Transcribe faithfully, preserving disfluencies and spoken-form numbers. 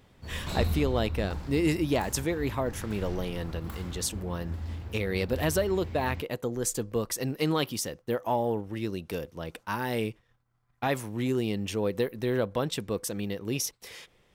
I feel like, uh, it, yeah, it's very hard for me to land in, in just one area. But as I look back at the list of books, and, and like you said, they're all really good. Like I, I've really enjoyed. There, there are a bunch of books. I mean, at least